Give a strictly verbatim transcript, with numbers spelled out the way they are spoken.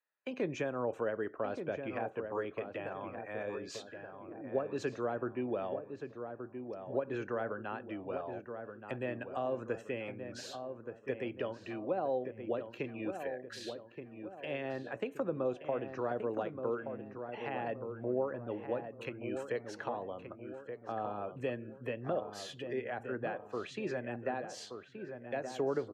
I think in general for every prospect you have to break it down as what does a driver do well? What does a driver do well? What does a driver not do well? And then of the things that they don't do well, what can you fix? And I think for the most part, a driver like Burton had more in the what can you fix column uh, than than most after that first season, and that's that's sort of